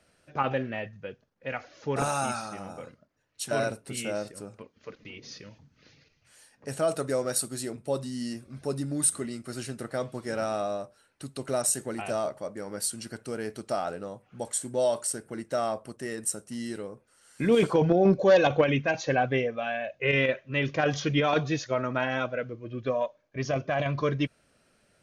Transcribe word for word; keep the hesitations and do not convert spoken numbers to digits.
Pavel Nedved, era fortissimo ah, per me. Certo, fortissimo, certo. Fortissimo. E tra l'altro abbiamo messo così un po' di, un po' di muscoli in questo centrocampo che era tutto classe e Eh. qualità. Qua abbiamo messo un giocatore totale, no? Box to box, qualità, potenza, tiro. Lui comunque la qualità ce l'aveva, eh, e nel calcio di oggi secondo me avrebbe potuto risaltare ancora di